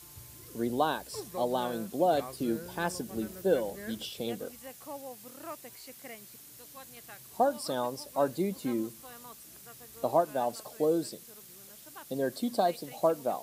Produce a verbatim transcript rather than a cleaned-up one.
Relax, allowing blood to passively fill each chamber. Heart sounds are due to the heart valves closing. And there are two types of heart valves.